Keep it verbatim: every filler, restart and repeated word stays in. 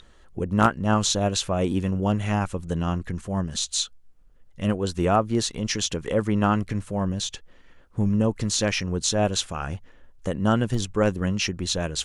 would not now satisfy even one half of the nonconformists, and it was the obvious interest of every nonconformist, whom no concession would satisfy, that none of his brethren should be satisfied.